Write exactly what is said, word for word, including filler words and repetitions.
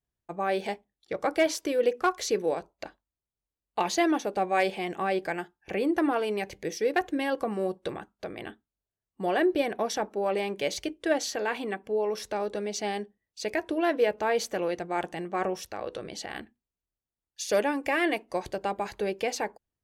vaihe, joka kesti yli kaksi vuotta. Asemasotavaiheen aikana rintamalinjat pysyivät melko muuttumattomina, molempien osapuolien keskittyessä lähinnä puolustautumiseen sekä tulevia taisteluita varten varustautumiseen. Sodan käännekohta tapahtui kesäkuussa